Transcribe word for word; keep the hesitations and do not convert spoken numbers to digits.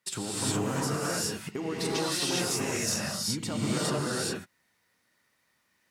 tool from Progressive. It works just the way it says. You tell Progressive.